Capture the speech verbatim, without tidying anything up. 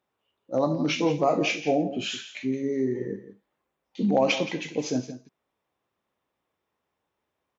ela mostrou vários pontos que, que mostram que, tipo assim,